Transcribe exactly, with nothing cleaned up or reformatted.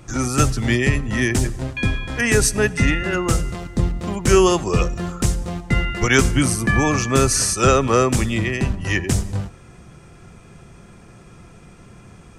затмение, ясно дело в головах, брет безбожно самомнение.